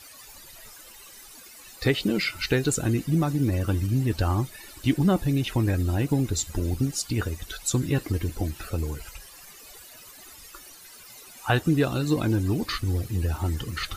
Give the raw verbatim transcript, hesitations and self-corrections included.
Technisch stellt es eine imaginäre Linie dar, die unabhängig von der Neigung des Bodens direkt zum Erdmittelpunkt verläuft. Halten wir also eine Lotschnur in der Hand und